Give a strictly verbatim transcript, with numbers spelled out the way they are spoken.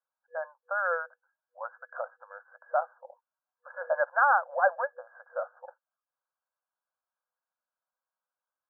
And third, was the customer successful? And if not, why weren't they successful?